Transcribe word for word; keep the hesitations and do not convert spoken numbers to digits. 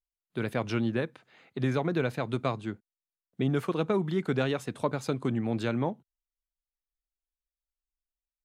de l'affaire Johnny Depp et désormais de l'affaire Depardieu. Mais il ne faudrait pas oublier que derrière ces trois personnes connues mondialement,